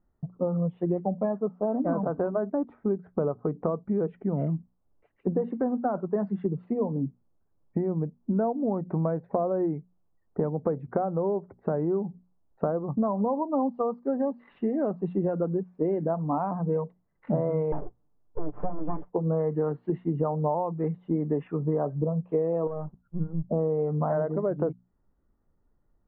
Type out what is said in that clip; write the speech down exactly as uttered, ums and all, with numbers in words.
Eu não cheguei a acompanhar essa série, Ela não. tá até na Netflix, pô. Ela foi top, acho que um. E deixa eu te perguntar, tu tem assistido filme? Filme, não muito, mas fala aí. Tem algum pra indicar novo que saiu? Saiba. Não, novo não, só os que eu já assisti. Eu assisti já da D C, da Marvel. É, o filme de comédia, eu assisti já o Norbert, deixa eu ver As Branquelas. Hum. É, mais Caraca, vai de- tá